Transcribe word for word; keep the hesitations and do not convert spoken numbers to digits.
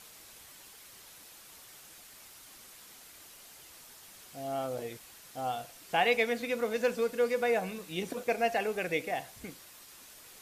हाँ भाई। हाँ, सारे केमिस्ट्री के प्रोफेसर सोच रहे हो कि भाई हम ये सब करना चालू कर दे क्या?